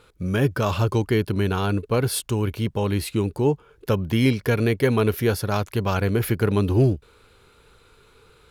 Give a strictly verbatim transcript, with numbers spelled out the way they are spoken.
میں گاہکوں کے اطمینان پر اسٹور کی پالیسیوں کو تبدیل کرنے کے منفی اثرات کے بارے میں فکر مند ہوں۔